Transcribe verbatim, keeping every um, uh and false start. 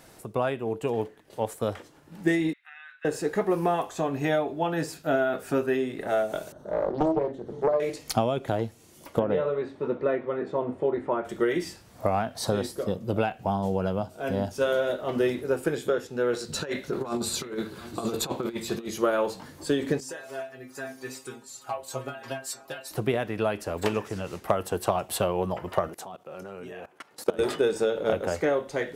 the blade or, or off the... the There's a couple of marks on here. One is uh, for the uh, uh, low edge of the blade. Oh, okay. Got and it. The other is for the blade when it's on forty-five degrees. Right, so, so that's the, the black one or whatever. And yeah. uh, on the, the finished version there is a tape that runs through on the top of each of these rails. So you can set that an exact distance. Oh, so that, that's, that's to be added later. We're looking at the prototype, so, or not the prototype, but an earlier. Yeah. So there's a, a, okay. a scaled tape